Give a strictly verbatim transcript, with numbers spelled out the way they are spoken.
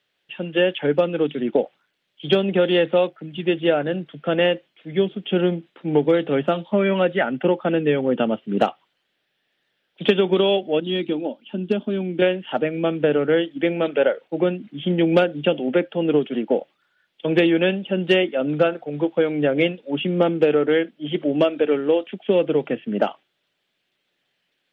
현재 절반으로 줄이고 기존 결의에서 금지되지 않은 북한의 주요 수출 품목을 더 이상 허용하지 않도록 하는 내용을 담았습니다. 구체적으로 원유의 경우 현재 허용된 사백만 배럴을 이백만 배럴 혹은 이십육만 이천오백 톤으로 줄이고 정제유는 현재 연간 공급 허용량인 오십만 배럴을 이십오만 배럴로 축소하도록 했습니다.